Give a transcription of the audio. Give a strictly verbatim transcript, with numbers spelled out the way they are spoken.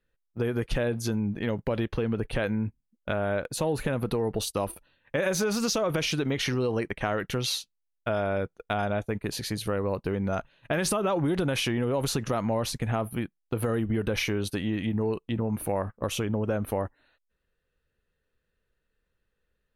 the the kids and, you know, Buddy playing with the kitten. Uh, it's all kind of adorable stuff. It's, this is the sort of issue that makes you really like the characters. Uh, and I think it succeeds very well at doing that. And it's not that weird an issue, you know. Obviously, Grant Morrison can have the, the very weird issues that you you know you know him for, or so you know them for.